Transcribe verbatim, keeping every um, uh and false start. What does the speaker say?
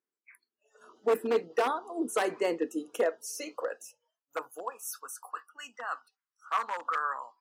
With McDonald's identity kept secret, the voice was quickly dubbed Promo Girl